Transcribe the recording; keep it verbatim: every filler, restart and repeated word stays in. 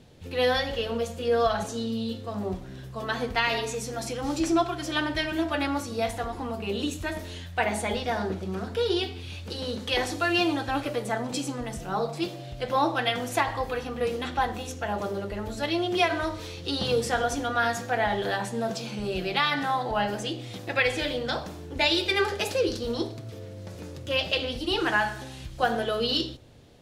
Creo de que un vestido así como con más detalles, eso nos sirve muchísimo porque solamente nos lo ponemos y ya estamos como que listas para salir a donde tengamos que ir y queda súper bien y no tenemos que pensar muchísimo en nuestro outfit. Le podemos poner un saco, por ejemplo, y unas panties para cuando lo queremos usar en invierno y usarlo así nomás para las noches de verano o algo así. Me pareció lindo. De ahí tenemos este bikini, que el bikini en verdad cuando lo vi